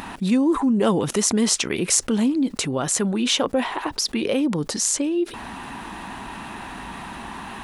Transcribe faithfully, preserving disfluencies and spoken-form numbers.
You who know of this mystery, explain it to us, and we shall perhaps be able to save you.